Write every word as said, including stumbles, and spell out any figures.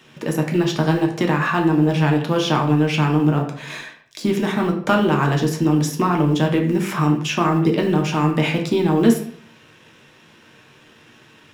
إذا كنا اشتغلنا كتير على حالنا ما نرجع نتوجع وما نرجع نمرض. كيف نحن نتطلع على جسمنا ونسمع له ونجرب نفهم شو عم بيقلنا وشو عم بيحكينا ونس